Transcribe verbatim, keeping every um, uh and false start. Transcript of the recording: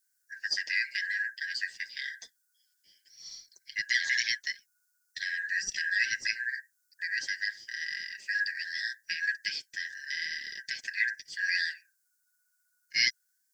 Se te dio bien la relación feriante. C'était une vérité. Le skill nu يفهم بيجي في في الدنيا غير تيت تيت غير تشغل